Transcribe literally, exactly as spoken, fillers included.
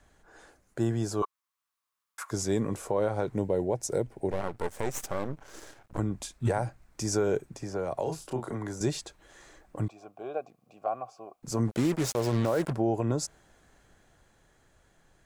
Baby so gesehen und vorher halt nur bei WhatsApp oder halt bei FaceTime. Und mhm. ja, diese, dieser Ausdruck im Gesicht und diese Bilder, die, die waren noch so, so ein Baby, es war so ein Neugeborenes.